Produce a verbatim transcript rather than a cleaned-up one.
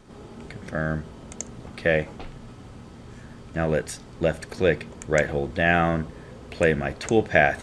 Confirm. Okay. Now let's left click, right hold down, play my toolpath.